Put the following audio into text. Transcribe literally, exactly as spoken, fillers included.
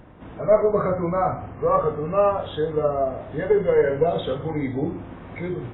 אנחנו בחתונה, זו החתונה של הילד והילדה שהלכו לאיבוד,